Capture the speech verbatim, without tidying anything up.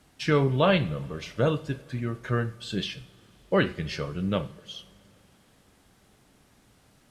Show line numbers relative to your current position, or you can show the numbers.